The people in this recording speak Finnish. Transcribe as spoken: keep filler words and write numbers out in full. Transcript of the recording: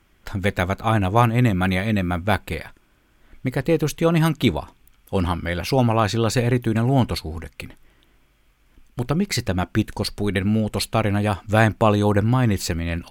vetävät aina vaan enemmän ja enemmän väkeä, mikä tietysti on ihan kiva. Onhan meillä suomalaisilla se erityinen luontosuhdekin. Mutta miksi tämä pitkospuiden muutostarina ja väenpaljouden mainitseminen